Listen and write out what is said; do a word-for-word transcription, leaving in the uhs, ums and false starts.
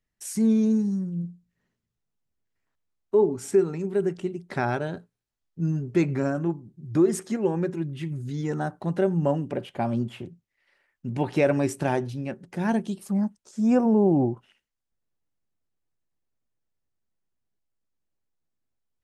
Sim! Ou você lembra daquele cara hum, pegando dois quilômetros de via na contramão, praticamente? Porque era uma estradinha. Cara, o que que foi aquilo?